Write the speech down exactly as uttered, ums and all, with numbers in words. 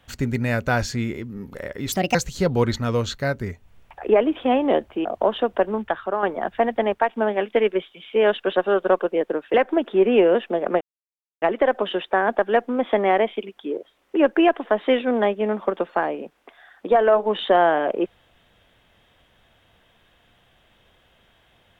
αυτή τη νέα τάση? Ιστορικά στοιχεία μπορείς να δώσεις κάτι? Η αλήθεια είναι ότι όσο περνούν τα χρόνια φαίνεται να υπάρχει με μεγαλύτερη ευαισθησία ως προς αυτόν τον τρόπο διατροφής. Βλέπουμε κυρίως με μεγαλύτερα ποσοστά, τα βλέπουμε σε νεαρές ηλικίες, οι οποίοι αποφασίζουν να γίνουν χορτοφάγοι για λόγους